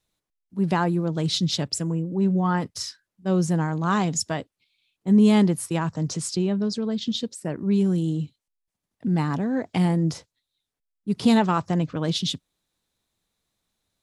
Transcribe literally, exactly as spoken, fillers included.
we value relationships and we, we want those in our lives, but in the end, it's the authenticity of those relationships that really matter. And you can't have authentic relationships